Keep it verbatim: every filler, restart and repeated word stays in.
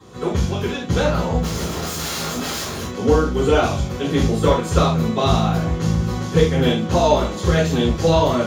Don't look at it now. The word was out, and people started stopping by, picking and pawing, scratching and clawing.